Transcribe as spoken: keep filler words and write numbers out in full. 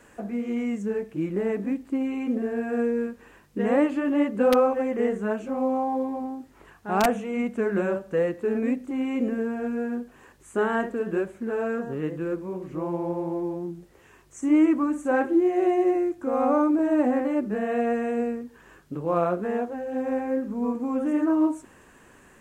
La bise qui les butine, les genêts d'or et les ajoncs agitent leur tête mutine, ceinte de fleurs et de bourgeons. Si vous saviez comme elle est belle, droit vers elle vous vous élancez.